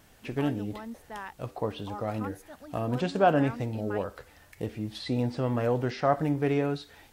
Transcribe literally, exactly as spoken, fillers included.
What you're going to need, of course, is a grinder. Um, and just about anything will work. If you've seen some of my older sharpening videos,